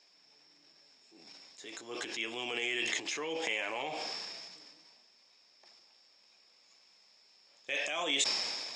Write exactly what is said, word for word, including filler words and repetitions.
Take a look at the illuminated control panel. Al, you